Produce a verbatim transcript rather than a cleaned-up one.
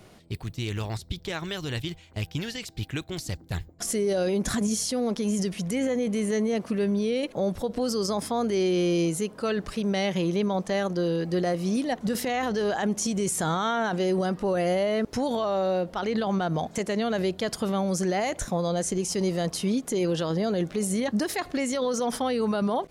Écoutez Laurence Picard, maire de la ville, qui nous explique le concept. C'est une tradition qui existe depuis des années et des années à Coulommiers. On propose aux enfants des écoles primaires et élémentaires de, de la ville de faire de, un petit dessin avec, ou un poème pour euh, parler de leur maman. Cette année, on avait quatre-vingt-onze lettres, on en a sélectionné vingt-huit et aujourd'hui, on a eu le plaisir de faire plaisir aux enfants et aux mamans.